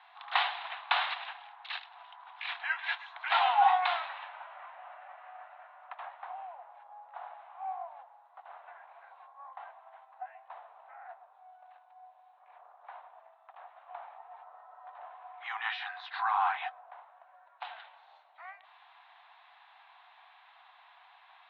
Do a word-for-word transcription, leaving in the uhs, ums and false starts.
Munitions dry.